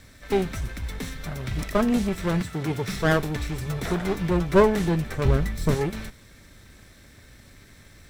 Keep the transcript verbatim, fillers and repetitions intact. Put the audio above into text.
eighty. Now, the only difference will be the shroud, which is in the golden color, sorry.